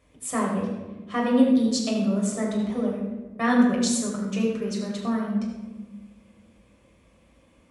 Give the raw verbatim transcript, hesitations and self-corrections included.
Sided, having in each angle a slender pillar, round which silken draperies were twined.